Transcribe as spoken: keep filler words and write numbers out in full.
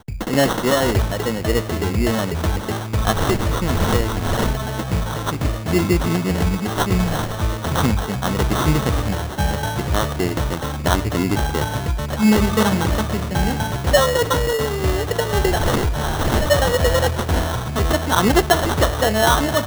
那学校里才真的觉得是有冤案的，啊，对，对，对，对，对，对，对，对，对，对，